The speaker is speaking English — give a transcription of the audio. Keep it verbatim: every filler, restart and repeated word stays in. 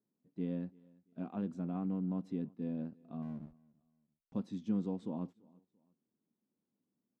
there. Uh, Alexander-Arnold not yet there. Um, Curtis Jones also out